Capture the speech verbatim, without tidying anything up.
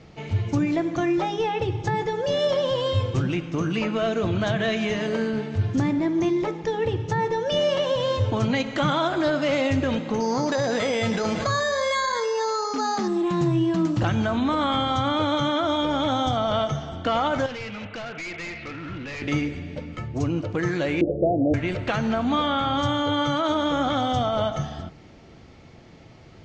உள்ளம் கொள்ளையடிப்பதும் ஏன் துள்ளி துள்ளி வரும் நடையில் மனம் மெல்ல துடிப்பதும் ஏன் உன்னை காண வேண்டும் கூட வேண்டும் வாராயோ வாராயோ கண்ணம்மா காதலினும் கவிதை சொல்லடி உன் பிள்ளை தமிழில் கண்ணம்மா